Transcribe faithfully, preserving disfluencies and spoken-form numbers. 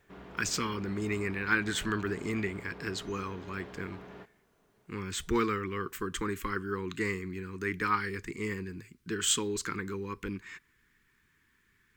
I saw the meaning in it. I just remember the ending as well. Like them, uh, spoiler alert for a twenty-five-year-old game. You know, they die at the end, and they, their souls kind of go up. And